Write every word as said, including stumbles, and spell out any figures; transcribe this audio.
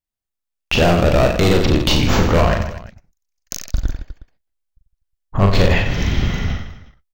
Java dot A W T for drawing. Okay.